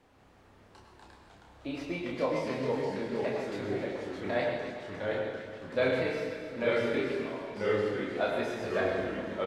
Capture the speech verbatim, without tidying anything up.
Each speech drops into the text okay? Okay? Notice no speech, as this is a